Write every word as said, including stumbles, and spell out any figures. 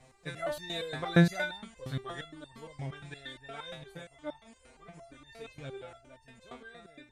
Tendríamos si es valenciana, pues en cualquier momento de la en esta época, bueno, pues tenéis seis días de la, de la Chinchome,